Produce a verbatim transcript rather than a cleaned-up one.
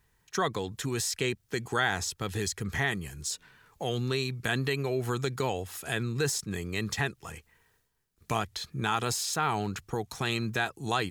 struggled to escape the grasp of his companions, only bending over the gulf and listening intently. But not a sound proclaimed that light